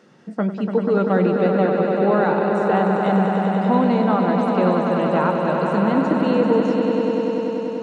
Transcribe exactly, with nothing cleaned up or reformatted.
from people who have already been there before us and, and hone in on our skills and adapt those, and then to be able to